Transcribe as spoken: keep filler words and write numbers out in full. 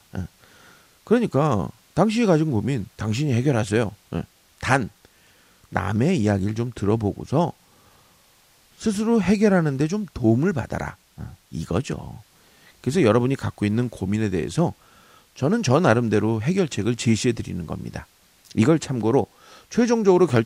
예. 그러니까 당신이 가진 고민 당신이 해결하세요. 예. 단 남의 이야기를 좀 들어보고서 스스로 해결하는 데 좀 도움을 받아라. 예. 이거죠. 그래서 여러분이 갖고 있는 고민에 대해서 저는 저 나름대로 해결책을 제시해 드리는 겁니다. 이걸 참고로 최종적으로 결